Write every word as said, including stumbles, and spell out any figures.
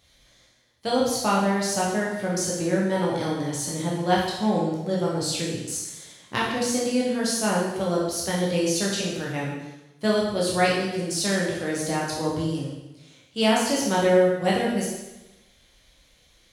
Philip's father suffered from severe mental illness and had left home to live on the streets. After Cindy and her son, Philip, spent a day searching for him, Philip was rightly concerned for his dad's well-being. He asked his mother whether his